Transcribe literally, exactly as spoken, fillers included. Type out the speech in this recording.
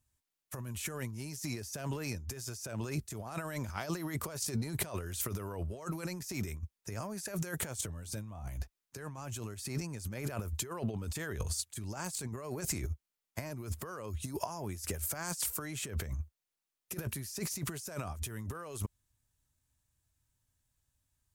From ensuring easy assembly and disassembly to honoring highly requested new colors for their award-winning seating, they always have their customers in mind. Their modular seating is made out of durable materials to last and grow with you. And with Burrow, you always get fast, free shipping. Get up to sixty percent off during Burrow's